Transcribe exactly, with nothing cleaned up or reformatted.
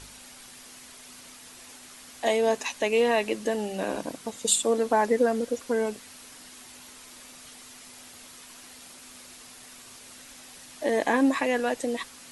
ايوه تحتاجيها جدا في الشغل بعدين لما تتخرجي. اهم حاجة الوقت ان